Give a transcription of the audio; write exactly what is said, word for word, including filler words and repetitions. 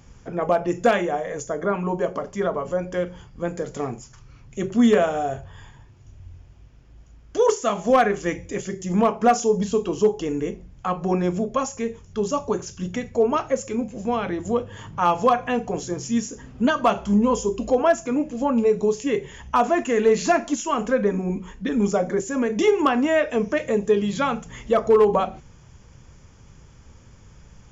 na ba détail à Instagram lobby à partir à vingt heures, vingt heures trente. Et puis euh, pour savoir effectivement place au biso tozo kende, abonnez-vous parce que toza ko expliquer comment est-ce que nous pouvons arriver à avoir un consensus na batunyo, surtout comment est-ce que nous pouvons négocier avec les gens qui sont en train de nous de nous agresser, mais d'une manière un peu intelligente ya koloba